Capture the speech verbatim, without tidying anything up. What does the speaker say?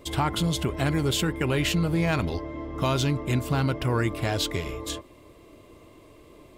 toxins to enter the circulation of the animal, causing inflammatory cascades.